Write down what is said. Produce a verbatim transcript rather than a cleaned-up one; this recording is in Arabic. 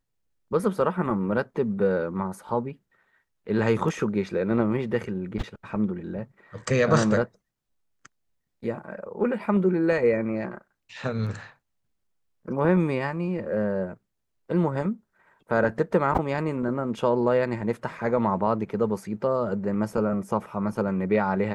بص بصراحة أنا مرتب آه، مع أصحابي اللي هيخشوا الجيش، لأن أنا مش داخل الجيش الحمد لله. اوكي، يا فأنا بختك. مرتب، يعني قول الحمد لله يعني. المهم يعني آه المهم فرتبت معاهم يعني ان انا ان شاء الله يعني هنفتح حاجة مع بعض كده بسيطة، قد مثلا صفحة مثلا نبيع عليها